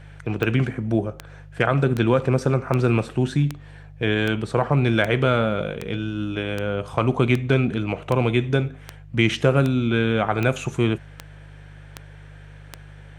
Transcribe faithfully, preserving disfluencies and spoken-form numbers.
المدربين بيحبوها. في عندك دلوقتي مثلا حمزة المسلوسي، آه، بصراحة من اللعيبة الخلوقة جدا المحترمة جدا، بيشتغل آه، على نفسه في